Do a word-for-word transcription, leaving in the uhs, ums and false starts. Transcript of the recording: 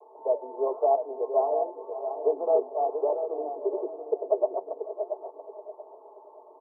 That be real crafty to Brian. Visit us at Destiny.